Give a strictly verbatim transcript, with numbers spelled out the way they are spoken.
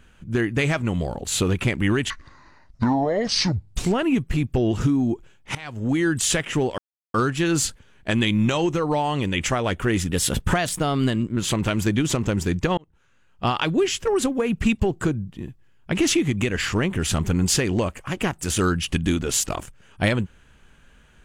they have no morals, so they can't be rich. There are also plenty of people who have weird sexual urges, and they know they're wrong, and they try like crazy to suppress them. Then sometimes they do, sometimes they don't. Uh, I wish there was a way people could, I guess you could get a shrink or something and say, look, I got this urge to do this stuff. I haven't